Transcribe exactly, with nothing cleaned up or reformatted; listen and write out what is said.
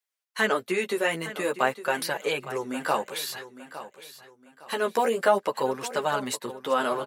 Hän on tyytyväinen työpaikkaansa Ekblomin kaupassa. Hän on Porin kauppakoulusta valmistuttuaan ollut